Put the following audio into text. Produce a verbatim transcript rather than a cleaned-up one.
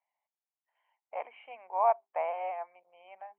Ele xingou até a menina